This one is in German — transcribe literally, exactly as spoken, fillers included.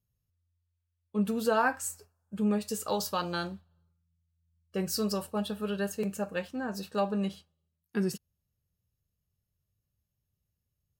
und du sagst, du möchtest auswandern, denkst du, unsere Freundschaft würde deswegen zerbrechen? Also ich glaube nicht. Also ich